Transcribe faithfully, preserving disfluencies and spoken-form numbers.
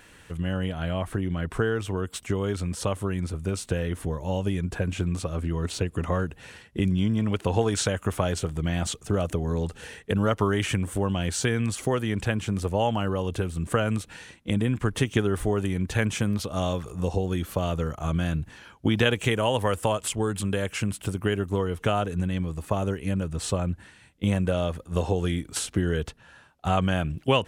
of Mary, I offer you my prayers, works, joys, and sufferings of this day for all the intentions of your Sacred Heart, in union with the holy sacrifice of the Mass throughout the world, in reparation for my sins, for the intentions of all my relatives and friends, and in particular for the intentions of the Holy Father. Amen. We dedicate all of our thoughts, words, and actions to the greater glory of God, in the name of the Father, and of the Son, and of the Holy Spirit. Amen. Well,